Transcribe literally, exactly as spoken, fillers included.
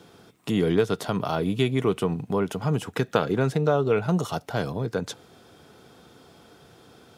열려서 참 아, 이 계기로 좀 뭘 좀 하면 좋겠다 이런 생각을 한 것 같아요. 일단